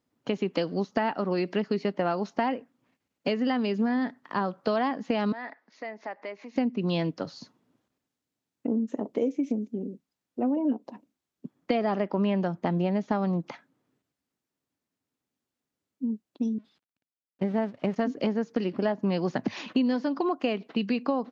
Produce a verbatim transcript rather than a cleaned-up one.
que si te gusta Orgullo y Prejuicio te va a gustar. Es de la misma autora, se llama Sensatez y Sentimientos. Sensatez y Sentimientos. La voy a anotar. Te la recomiendo, también está bonita. Okay. Esas, esas, esas películas me gustan. Y no son como que el típico